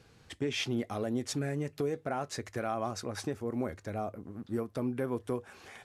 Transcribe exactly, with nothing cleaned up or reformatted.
Úspěšný, ale nicméně to je práce, která vás vlastně formuje, která, jo, tam jde o to,